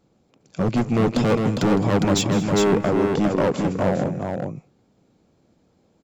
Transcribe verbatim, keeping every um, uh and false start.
I'll give more thought into how much info I will give out from now on.